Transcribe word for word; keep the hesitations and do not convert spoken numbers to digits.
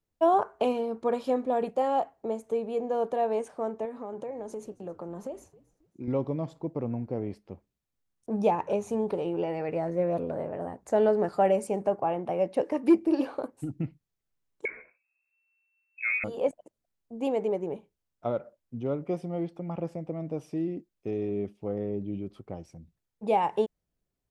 Yo, eh, por ejemplo, ahorita me estoy viendo otra vez Hunter x Hunter, no sé si lo conoces. Lo conozco, pero nunca he visto. Ya, es increíble, deberías de verlo, de verdad. Son los mejores ciento cuarenta y ocho capítulos. Y es... Dime, dime, dime. A ver, yo el que sí me he visto más recientemente así eh, fue Jujutsu Kaisen. Ya,